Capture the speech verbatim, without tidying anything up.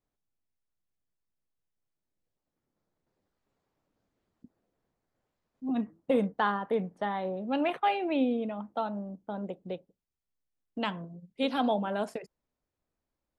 มันตื่นตาตื่นใจมันไม่ค่อยมีเนาะตอนตอนเด็กๆหนังที่ทำออกมาแล้วสวย